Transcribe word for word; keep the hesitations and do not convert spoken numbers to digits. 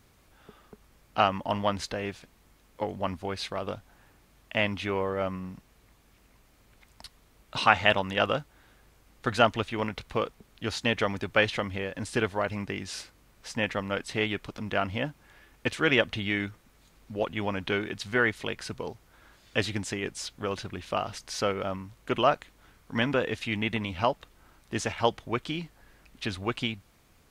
um, on one stave, or one voice rather, and your um, hi-hat on the other. For example, if you wanted to put your snare drum with your bass drum here, instead of writing these snare drum notes here, you'd put them down here. It's really up to you what you want to do. It's very flexible. As you can see, it's relatively fast. So um, good luck. Remember, if you need any help, there's a help wiki, which is wiki